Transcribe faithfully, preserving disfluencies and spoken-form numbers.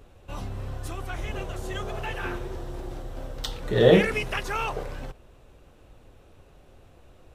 오케이.